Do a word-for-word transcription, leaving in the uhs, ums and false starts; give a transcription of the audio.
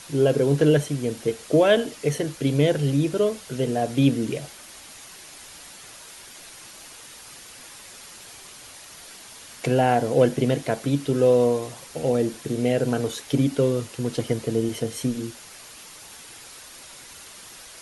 La pregunta es la siguiente. ¿Cuál es el primer libro de la Biblia? Claro, o el primer capítulo, o el primer manuscrito, que mucha gente le dice así.